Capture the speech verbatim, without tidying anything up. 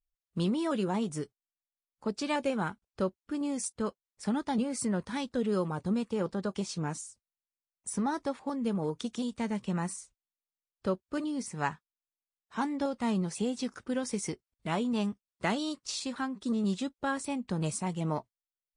耳よりワイズ。こちらではトップニュースとその他ニュースのタイトルをまとめてお届けします。スマートフォンでもお聞きいただけます。トップニュースは、半導体の成熟プロセス、来年、第一四半期に にじゅっパーセント 値下げも。